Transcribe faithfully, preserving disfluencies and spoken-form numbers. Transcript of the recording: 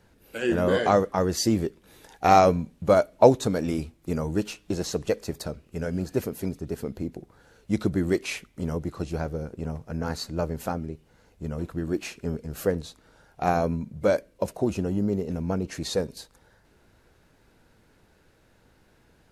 You know, I, I receive it. Um, but ultimately, you know, rich is a subjective term. You know, it means different things to different people. You could be rich, you know, because you have a, you know, a nice, loving family. You know, you could be rich in, in friends. Um, but of course, you know, you mean it in a monetary sense.